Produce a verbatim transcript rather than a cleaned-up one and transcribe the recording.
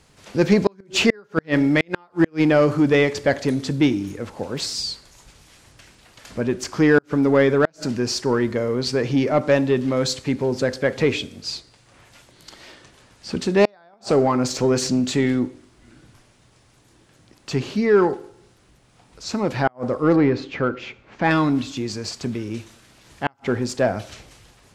The people who cheer for him may not really know who they expect him to be, of course. But it's clear from the way the rest of this story goes that he upended most people's expectations. So today I also want us to listen to, to hear some of how the earliest church found Jesus to be after his death.